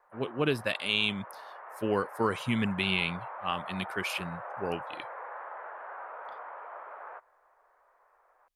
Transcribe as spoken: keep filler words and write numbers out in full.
what what is the aim for for a human being um, in the Christian worldview?